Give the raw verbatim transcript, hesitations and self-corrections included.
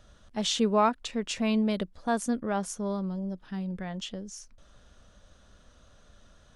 As she walked, her train made a pleasant rustle among the pine branches.